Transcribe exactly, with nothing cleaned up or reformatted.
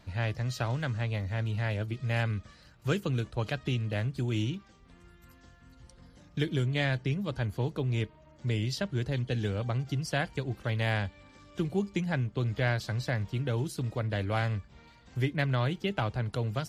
hai tháng sáu năm hai nghìn không trăm hai mươi hai ở Việt Nam, với phần lực thổi các tin đáng chú ý. Lực lượng Nga tiến vào thành phố công nghiệp, Mỹ sắp gửi thêm tên lửa bắn chính xác cho Ukraine. Trung Quốc tiến hành tuần tra sẵn sàng chiến đấu xung quanh Đài Loan. Việt Nam nói chế tạo thành công vaccine